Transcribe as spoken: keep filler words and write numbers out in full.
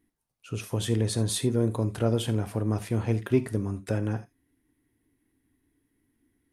Sus fósiles han sido encontrados en la Formación Hell Creek de Montana.